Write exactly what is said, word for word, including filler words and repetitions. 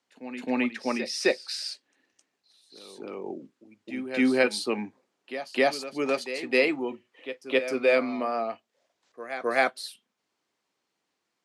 twenty twenty-six. So we do have, do have some guests, guests with us, with us today. today. We'll get to get them, to them uh, perhaps, perhaps